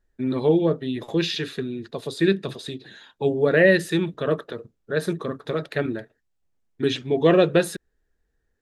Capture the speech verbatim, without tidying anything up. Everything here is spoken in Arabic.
ان هو بيخش في التفاصيل التفاصيل. هو راسم كاركتر، راسم كاركترات كامله، مش مجرد بس